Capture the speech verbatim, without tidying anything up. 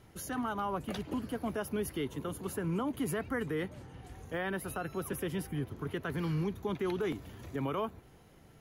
semanal aqui de tudo que acontece no skate. Então, se você não quiser perder, é necessário que você seja inscrito, porque tá vindo muito conteúdo aí. Demorou?